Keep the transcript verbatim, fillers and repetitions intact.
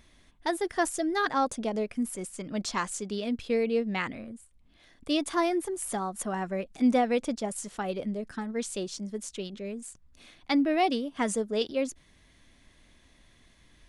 as a custom not altogether consistent with chastity and purity of manners. The Italians themselves, however, endeavored to justify it in their conversations with strangers, and Baretti has of late years